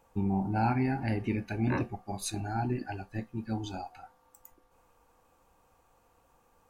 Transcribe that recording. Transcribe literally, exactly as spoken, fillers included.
L'area è direttamente proporzionale alla tecnica usata.